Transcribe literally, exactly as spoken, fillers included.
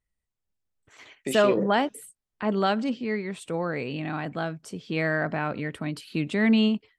For so sure. let's, I'd love to hear your story. You know, I'd love to hear about your twenty-two Q journey,